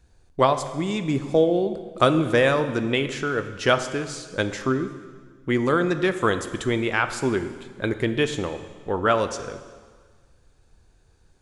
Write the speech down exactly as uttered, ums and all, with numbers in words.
Whilst we behold unveiled the nature of justice and truth, we learn the difference between the absolute and the conditional or relative.